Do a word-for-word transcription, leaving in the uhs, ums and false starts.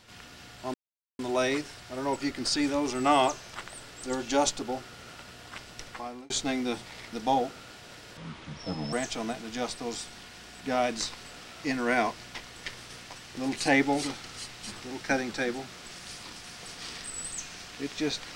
on the lathe. I don't know if you can see those or not. They're adjustable by loosening the, the bolt. Branch on that and adjust those guides in or out. Little table, little cutting table. It just